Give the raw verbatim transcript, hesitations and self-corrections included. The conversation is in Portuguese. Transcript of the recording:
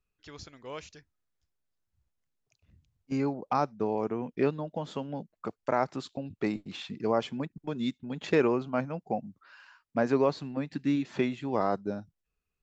que você não gosta? Eu adoro. Eu não consumo c- pratos com peixe. Eu acho muito bonito, muito cheiroso, mas não como. Mas eu gosto muito de feijoada.